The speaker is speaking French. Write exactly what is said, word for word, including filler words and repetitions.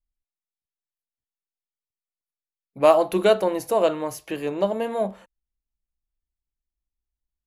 Bah, en tout cas, ton histoire, elle m'inspire énormément.